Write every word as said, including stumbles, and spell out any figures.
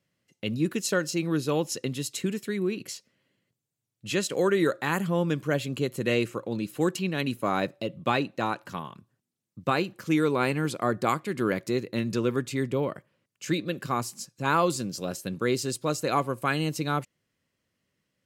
and you could start seeing results in just two to three weeks. Just order your at-home impression kit today for only fourteen ninety-five dollars at Byte dot com. Byte Clear Liners are doctor-directed and delivered to your door. Treatment costs thousands less than braces, plus they offer financing options.